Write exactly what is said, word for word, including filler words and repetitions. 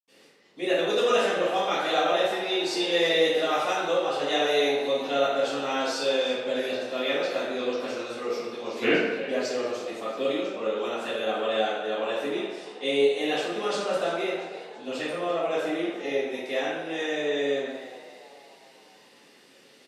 Mira, te cuento por ejemplo, Juanma, que la Guardia Civil sigue trabajando, más allá de encontrar a personas eh, perdidas extraviadas, que han habido dos casos desde los últimos días ¿Sí? y han sido los satisfactorios por el buen hacer de la Guardia, de la Guardia Civil. Eh, en las últimas horas también nos ha informado la Guardia Civil eh, de que han... Eh,